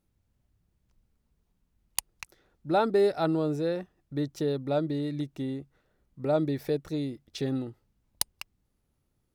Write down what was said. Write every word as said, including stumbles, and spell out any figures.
Blambe anuanzɛ bece blambe like blambe fɛtri cenu.